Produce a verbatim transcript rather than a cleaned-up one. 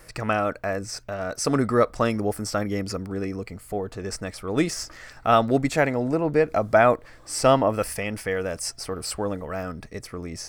to come out. As uh, someone who grew up playing the Wolfenstein games, I'm really looking forward to this next release. Um, we'll be chatting a little bit about some of the fanfare that's sort of swirling around its release